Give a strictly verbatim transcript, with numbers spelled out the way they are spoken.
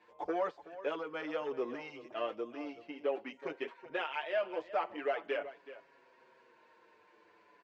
Of course, L M A O, the league, uh, the league, he don't be cooking. Now, I am going to stop you right there.